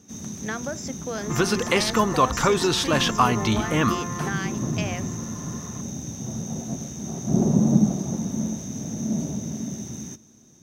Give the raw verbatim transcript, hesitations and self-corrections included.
Number sequence. Visit eskom dot coza slash I D M.